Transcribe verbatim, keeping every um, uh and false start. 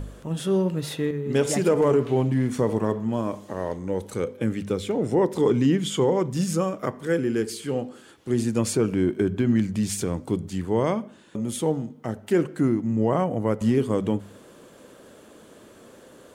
Bonjour, monsieur. Merci d'avoir répondu favorablement à notre invitation. Votre livre sort dix ans après l'élection présidentielle de deux mille dix en Côte d'Ivoire. Nous sommes à quelques mois, on va dire, donc